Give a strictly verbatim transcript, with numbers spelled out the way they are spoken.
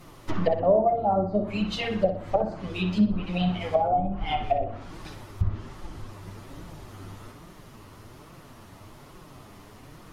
The novel also featured the first meeting between Evelyn and her.